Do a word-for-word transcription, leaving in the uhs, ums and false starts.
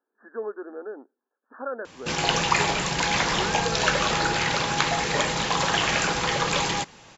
규정을 들으면은 살아날 수가 있어요.